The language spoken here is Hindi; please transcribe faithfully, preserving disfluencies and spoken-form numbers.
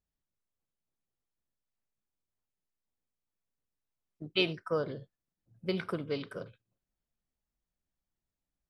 बिल्कुल बिल्कुल बिल्कुल।